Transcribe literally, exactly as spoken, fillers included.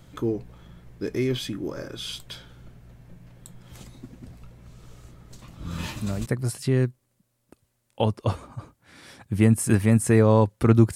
Cool. The A F C West. No i tak w zasadzie o, o, więcej, więcej o produkcji